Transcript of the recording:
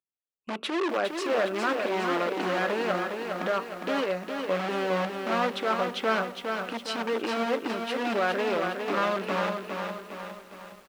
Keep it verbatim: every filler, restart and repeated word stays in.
Mucungwa acel ma kingolo iye aryo dok iye olungo ma ocwak ocwak kicibo iye mucungwa aryo ma olungo.